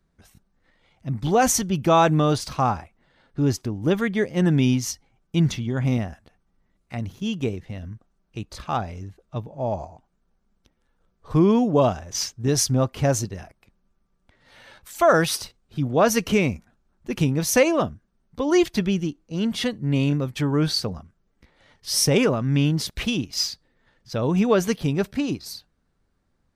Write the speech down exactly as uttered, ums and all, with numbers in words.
And blessed be God Most High, who has delivered your enemies into your hand. And he gave him a tithe of all. Who was this Melchizedek? First, he was a king, the king of Salem, believed to be the ancient name of Jerusalem. Salem means peace, so he was the king of peace.